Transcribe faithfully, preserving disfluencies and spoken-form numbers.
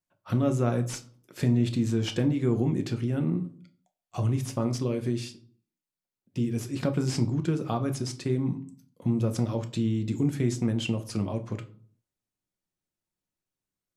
Andererseits finde ich diese ständige Rumiterieren auch nicht zwangsläufig, die, das, ich glaube, das ist ein gutes Arbeitssystem, um sozusagen auch die, die unfähigsten Menschen noch zu einem Output